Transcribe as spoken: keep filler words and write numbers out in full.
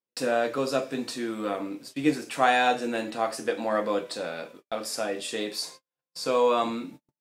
uh, goes up into, um, begins with triads and then talks a bit more about uh, outside shapes. So um,